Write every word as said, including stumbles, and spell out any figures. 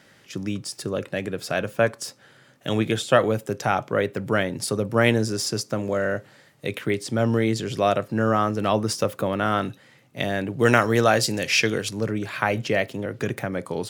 which leads to like negative side effects. And we can start with the top, right? The brain. So the brain is a system where it creates memories. There's a lot of neurons and all this stuff going on. And we're not realizing that sugar is literally hijacking our good chemicals,